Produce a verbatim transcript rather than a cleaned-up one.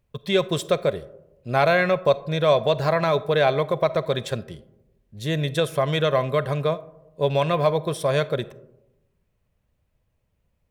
ତୃତୀୟ ପୁସ୍ତକରେ ନାରାୟଣ ପତ୍ନୀର ଅବଧାରଣା ଉପରେ ଆଲୋକପାତ କରିଛନ୍ତି, ଯିଏ ନିଜ ସ୍ୱାମୀର ରଙ୍ଗଢଙ୍ଗ ଓ ମନୋଭାବକୁ ସହ୍ୟ କରିଥାଏ ।